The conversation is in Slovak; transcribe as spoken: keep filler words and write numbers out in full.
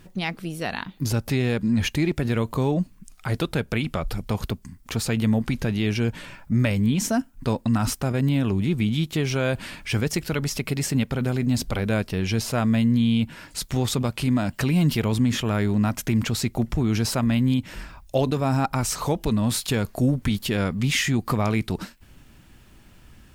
nejak vyzerá. Za tie štyri päť rokov, aj toto je prípad tohto, čo sa idem opýtať, je, že mení sa to nastavenie ľudí? Vidíte, že, že veci, ktoré by ste kedysi nepredali, dnes predáte, že sa mení spôsob, akým klienti rozmýšľajú nad tým, čo si kupujú, že sa mení odvaha a schopnosť kúpiť vyššiu kvalitu.